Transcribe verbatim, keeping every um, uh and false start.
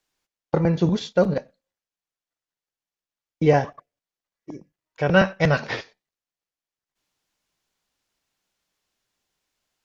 Permen Sugus tahu nggak? Iya, i- karena enak.